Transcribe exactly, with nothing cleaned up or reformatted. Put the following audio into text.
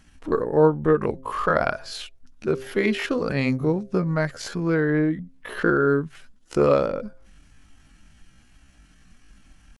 for orbital crest, the facial angle, the maxillary curve, the